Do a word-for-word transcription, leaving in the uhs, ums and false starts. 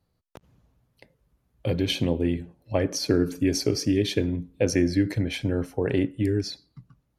Additionally, White served the association as a zoo commissioner for eight years.